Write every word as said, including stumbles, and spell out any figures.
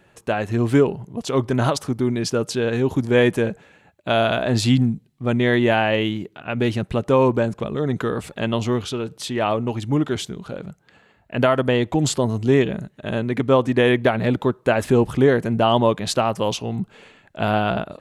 de tijd heel veel. Wat ze ook daarnaast goed doen, is dat ze heel goed weten uh, en zien wanneer jij een beetje aan het plateau bent qua learning curve. En dan zorgen ze dat ze jou nog iets moeilijkers te doen geven. En daardoor ben je constant aan het leren. En ik heb wel het idee dat ik daar een hele korte tijd veel heb geleerd. En daarom ook in staat was om uh,